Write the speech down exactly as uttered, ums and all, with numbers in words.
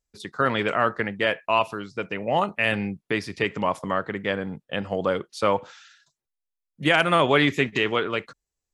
currently that aren't going to get offers that they want and basically take them off the market again and, and hold out. So yeah, I don't know. What do you think, Dave? What, like,